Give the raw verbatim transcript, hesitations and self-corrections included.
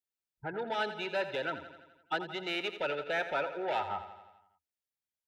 हनुमान जी का जन्म अंजनेरी पर्वत पर हुआ हा।